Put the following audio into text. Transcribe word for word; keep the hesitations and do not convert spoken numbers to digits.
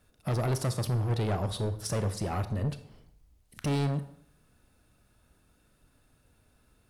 also alles das, was man heute ja auch so State of the Art nennt, den